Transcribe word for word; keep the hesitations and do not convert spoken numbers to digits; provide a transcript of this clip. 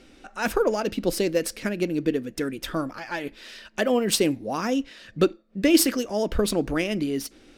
I've heard a lot of people say that's kind of getting a bit of a dirty term. I, I, I don't understand why, but basically all a personal brand is,